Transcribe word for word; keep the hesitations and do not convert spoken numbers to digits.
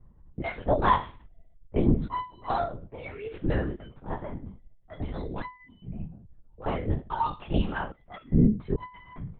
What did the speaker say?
Nevertheless, things were very smooth and pleasant until one evening when all came out to